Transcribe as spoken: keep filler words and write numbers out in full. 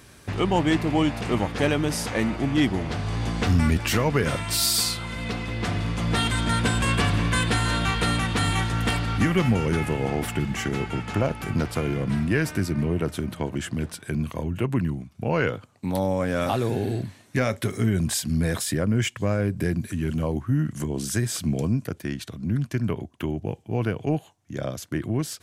Immer weiter wollt über Kellemes eng Umgebung. Mit Roberts. Jede Morgen war auf den Schö und Blatt in der Zeit am Jes diese Morgen dazu traurig mit in Raul W. Moin. Moin. Hallo. Ja, de uns merci ja nicht, weil denn genau hü war sechs Monate, das ist der neunten Oktober, war der auch Jahresbeus.